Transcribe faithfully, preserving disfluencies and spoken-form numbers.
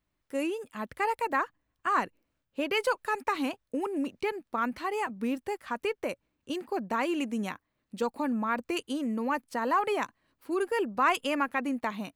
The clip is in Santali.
ᱠᱟᱹᱭᱤᱧ ᱟᱴᱠᱟᱨ ᱟᱠᱟᱫᱟ ᱟᱨ ᱦᱮᱰᱮᱡᱚᱜ ᱠᱟᱱ ᱛᱟᱦᱮᱸ ᱩᱱ ᱢᱤᱫᱴᱟᱝ ᱯᱟᱱᱛᱷᱟ ᱨᱮᱭᱟᱜ ᱵᱤᱨᱛᱷᱟᱹ ᱠᱷᱟᱹᱛᱤᱨᱛᱮ ᱤᱧ ᱠᱚ ᱫᱟᱹᱭᱤ ᱞᱤᱫᱤᱧᱟ ᱡᱚᱠᱷᱚᱱ ᱢᱟᱲᱛᱮ ᱤᱧ ᱱᱚᱶᱟ ᱪᱟᱞᱟᱣ ᱨᱮᱭᱟᱜ ᱯᱷᱩᱨᱜᱟᱹᱞ ᱵᱟᱭ ᱮᱢ ᱟᱠᱟᱫᱤᱧ ᱛᱟᱦᱮᱸ ᱾